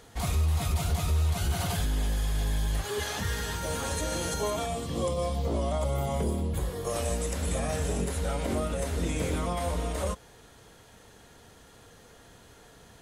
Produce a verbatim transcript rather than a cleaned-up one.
I'm gonna lean on.